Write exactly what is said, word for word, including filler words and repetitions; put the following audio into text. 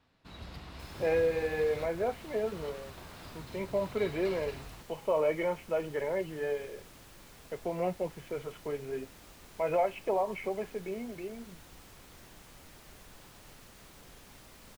É, mas é assim mesmo, não tem como prever, né? Porto Alegre é uma cidade grande, é, é comum acontecer essas coisas aí. Mas eu acho que lá no show vai ser bem, bem